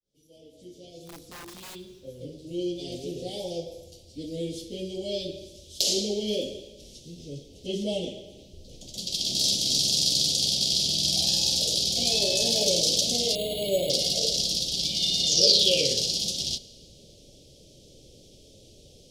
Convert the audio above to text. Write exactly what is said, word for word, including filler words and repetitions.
two thousand thirteen, it's really not too bad. Getting ready to spin the wheel. Spin the wheel. Okay. Big money. Oh, oh, oh. Right there.